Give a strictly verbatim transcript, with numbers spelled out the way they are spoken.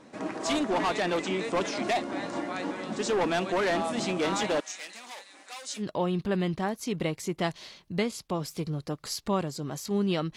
金国号战斗机所取代。这是我们国人自行研制的全天候高性。O implementaciji Brexita bez postignutog sporazuma s Unijom